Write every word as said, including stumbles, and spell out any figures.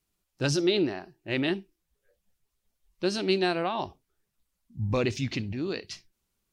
Doesn't mean that. Amen? Doesn't mean that at all. But if you can do it,